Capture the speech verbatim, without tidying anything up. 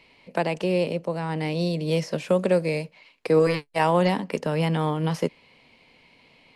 para qué época van a ir y eso. Yo creo que, que voy ahora, que todavía no, no hace